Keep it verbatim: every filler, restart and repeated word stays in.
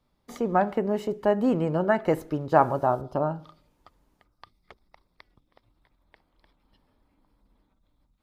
Sì, ma anche noi cittadini non è che spingiamo tanto, eh.